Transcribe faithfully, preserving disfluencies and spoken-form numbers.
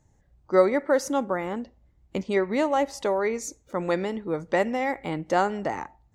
Grow your personal brand and hear real-life stories from women who have been there and done that.